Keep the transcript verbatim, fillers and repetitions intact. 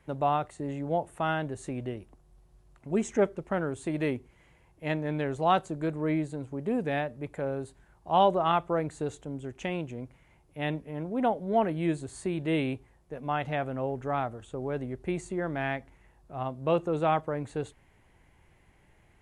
the boxes, you won't find a C D. We strip the printer of C D, and then there's lots of good reasons we do that, because all the operating systems are changing, and, and we don't want to use a C D that might have an old driver. So whether you're P C or Mac, uh, both those operating systems